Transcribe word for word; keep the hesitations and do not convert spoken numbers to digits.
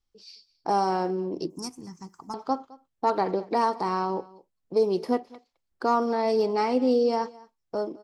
uh, ít nhất là phải có bằng cấp hoặc đã được đào tạo về mỹ thuật. Còn uh, hiện nay thì uh,